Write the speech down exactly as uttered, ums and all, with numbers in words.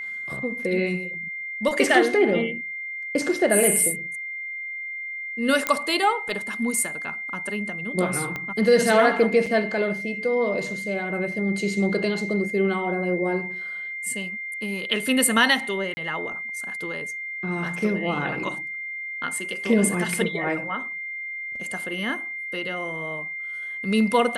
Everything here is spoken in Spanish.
Jope. Eh, ¿vos qué ¿Es tal? costero? Eh, ¿Es costera leche? no es costero, pero estás muy cerca, a treinta minutos Bueno, a entonces velocidad ahora que auto. empieza el calorcito, eso se agradece muchísimo. Que tengas que conducir una hora, da igual. Sí. Eh, el fin de semana estuve en el agua, o sea, estuve, Ah, qué estuve ahí en la guay. costa. Así que Qué estuvo, o sea, guay, está qué fría el guay. agua, está fría, pero me importa